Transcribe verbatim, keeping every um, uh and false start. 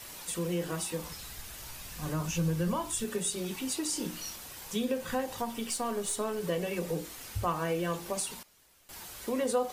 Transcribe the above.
Sourire rassurant. Alors je me demande ce que signifie ceci, dit le prêtre en fixant le sol d'un œil rond, pareil à un poisson. Tous les autres